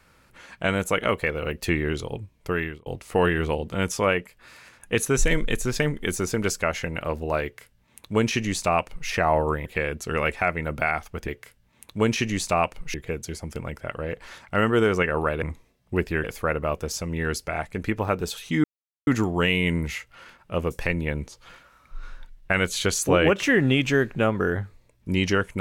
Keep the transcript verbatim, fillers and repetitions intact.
And it's like, okay, they're like two years old, three years old, four years old. And it's like, it's the same, it's the same, it's the same discussion of like, when should you stop showering kids or like having a bath with like, when should you stop your kids or something like that, right? I remember there was like a Reddit with your thread about this some years back, and people had this huge, huge range of opinions. And it's just like, what's your knee-jerk number? Knee-jerk